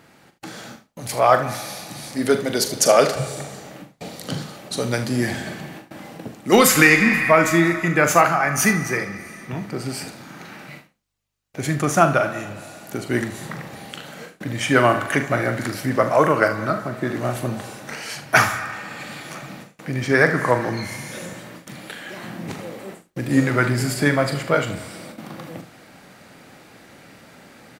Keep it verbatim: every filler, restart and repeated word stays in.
und fragen, wie wird mir das bezahlt, sondern die loslegen, weil sie in der Sache einen Sinn sehen. Das ist das Interessante an ihnen. Deswegen bin ich hier, man kriegt man ja ein bisschen wie beim Autorennen, ne? Man geht immer von, bin ich hierher gekommen, um mit Ihnen über dieses Thema zu sprechen.